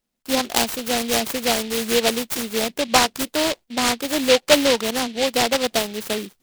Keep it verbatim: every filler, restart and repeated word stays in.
कि हम ऐसे जाएँगे, ऐसे जाएँगे, ये वाली चीज़ें हैं। तो बाकी तो वहाँ के जो लोकल लोग हैं ना, वो ज़्यादा बताएँगे सही।